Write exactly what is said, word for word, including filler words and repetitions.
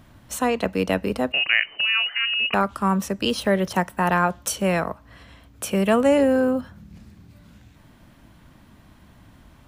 website, w w w dot com, so be sure to check that out too. Toodaloo!